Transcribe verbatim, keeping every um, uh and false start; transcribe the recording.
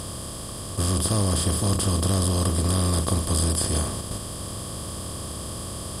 Rzucała się w oczy od razu oryginalna kompozycja.